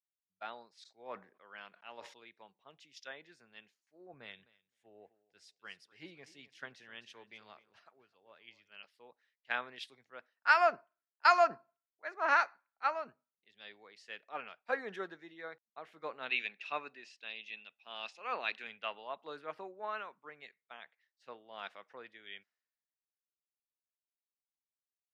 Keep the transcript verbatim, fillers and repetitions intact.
balanced squad around Alaphilippe on punchy stages, and then four men for the sprints. But here you can see Trentin Renshaw being like, that was a lot easier than I thought. Cavendish looking for a, Alan! Alan! Where's my hat? Alan! Is maybe what he said. I don't know. Hope you enjoyed the video. I'd forgotten I'd even covered this stage in the past. I don't like doing double uploads, but I thought, why not bring it back to life? I'll probably do it in